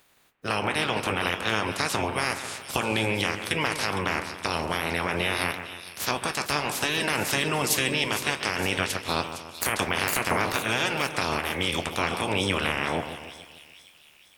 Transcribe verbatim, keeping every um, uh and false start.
เราไม่ได้ลงทุนอะไรเพิ่มถ้าสมมุติว่าคนหนึ่งอยากขึ้นมาทำแบบต่อวัยในวันนี้ฮะเขาก็จะต้องซื้อนั่นซื้อนู่นซื้อนี่มาเพื่อการนี้โดยเฉพาะถูกไหมฮะแต่ว่าเผอิญว่าต่อเนี่ยมีอุปกรณ์พวกนี้อยู่แล้ว